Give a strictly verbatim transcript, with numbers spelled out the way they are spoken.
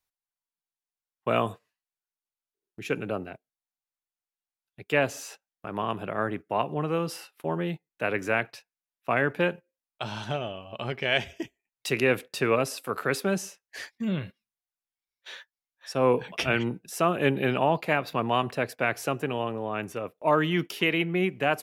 Well, we shouldn't have done that. I guess my mom had already bought one of those for me, that exact fire pit. Oh, okay. To give to us for Christmas. Hmm. So, okay. in, some, in, in all caps, my mom texts back something along the lines of, "Are you kidding me? That's